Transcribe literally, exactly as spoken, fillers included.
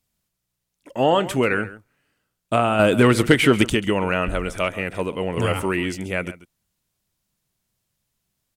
On Twitter, uh, there was a picture of the kid going around having his hand held up by one of the referees, and he had the